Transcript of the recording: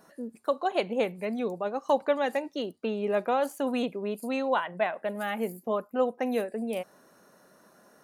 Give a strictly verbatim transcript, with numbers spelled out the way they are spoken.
คือเขาก็เห็นๆกันอยู่ มันก็คบกันมาตั้งกี่ปี แล้วก็สวีตวีตวิวหวานแหววกันมา เห็นโพสต์รูปตั้งเยอะตั้งแยะ